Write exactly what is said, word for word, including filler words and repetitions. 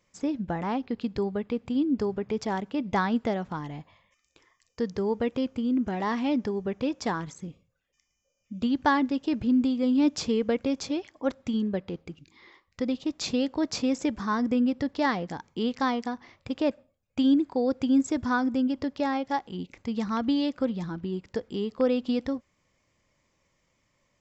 से बड़ा है क्योंकि दो बटे तीन दो बटे चार के दाईं तरफ आ रहा है, तो दो बटे तीन बड़ा है दो बटे चार से। डी पार्ट देखिए भिन्न दी गई हैं छः बटे छः और तीन बटे तीन, तो देखिए छः को छः से भाग देंगे तो क्या आएगा, एक आएगा, ठीक है। तीन को तीन से भाग देंगे तो क्या आएगा, एक, तो यहाँ भी एक और यहाँ भी एक, तो एक और एक ये तो